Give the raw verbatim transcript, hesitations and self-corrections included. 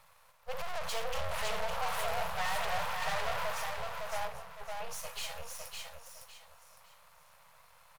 Within the general framework of a bad or dialogue has three sections.